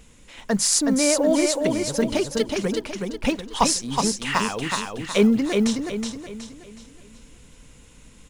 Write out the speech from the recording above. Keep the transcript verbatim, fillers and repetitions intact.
And smear all his fingers and take to drink, paint hussies and cows, end in end in end in end.